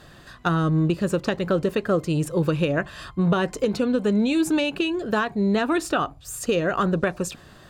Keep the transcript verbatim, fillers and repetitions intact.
Um, because of technical difficulties over here. But in terms of the news making, that never stops here on The Breakfast